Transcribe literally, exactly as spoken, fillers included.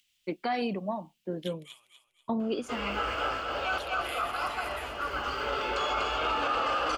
Từ cây đúng không? Từ rừng. Ông nghĩ sao?